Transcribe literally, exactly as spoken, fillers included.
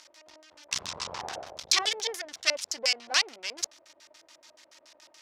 Challenges and threats to the environment.